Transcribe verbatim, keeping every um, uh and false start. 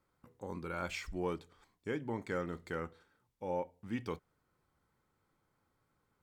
András volt jegybankelnökkel a vita